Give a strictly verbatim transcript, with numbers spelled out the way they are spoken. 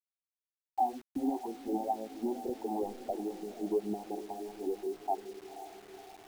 Han sido consideradas siempre como las parientes y buenas hermanas de los elefantes.